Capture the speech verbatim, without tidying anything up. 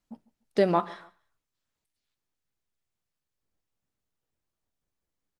对吗？